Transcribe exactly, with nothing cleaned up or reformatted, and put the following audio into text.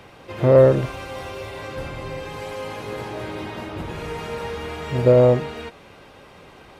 Pearl. The